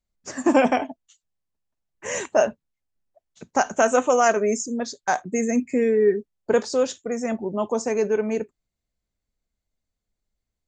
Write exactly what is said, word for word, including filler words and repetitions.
Tá- tá- Estás a falar disso, mas ah, dizem que para pessoas que, por exemplo, não conseguem dormir